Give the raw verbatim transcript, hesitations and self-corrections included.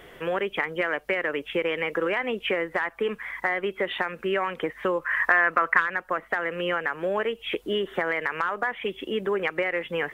Murić Anđele Perović, Irene Grujanić, zatim vice šampionke su Balkana postale Miona Murić i Helena Malbašić i Dunja Berežni